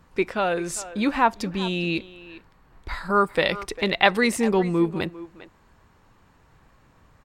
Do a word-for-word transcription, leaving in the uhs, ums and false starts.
because you have to be perfect in every single movement